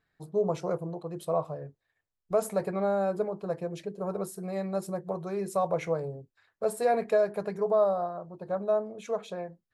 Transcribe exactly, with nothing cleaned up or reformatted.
مصدومه شويه في النقطه دي بصراحه يعني. بس لكن انا زي ما قلت لك، هي مشكلتي الوحيده بس ان هي الناس هناك برضو ايه صعبه شويه يعني. بس يعني ك- كتجربه متكامله مش وحشه يعني.